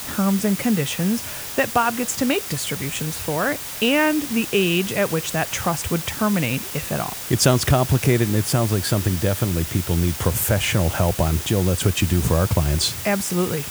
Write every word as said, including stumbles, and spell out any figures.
terms and conditions that Bob gets to make distributions for, and the age at which that trust would terminate, if at all. It sounds complicated, and it sounds like something definitely people need professional help on. Jill, that's what you do for our clients. Absolutely.